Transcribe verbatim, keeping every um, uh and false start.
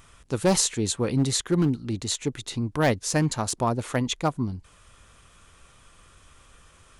The vestries were indiscriminately distributing bread sent us by the French government.